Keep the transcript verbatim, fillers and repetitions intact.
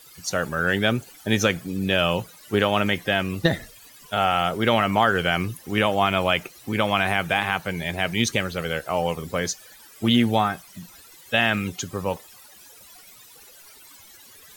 and start murdering them. And he's like, no, we don't want to make them. uh, we don't want to martyr them. We don't want to like. We don't want to have that happen and have news cameras over there all over the place. We want them to provoke